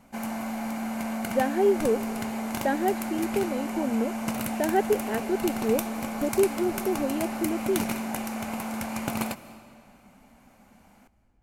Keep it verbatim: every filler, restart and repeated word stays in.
যাহাই হোক, তাহার শিল্প নৈপুণ্য তাহাতে এতটুকু ক্ষতিগ্রস্ত হইয়াছিল কি?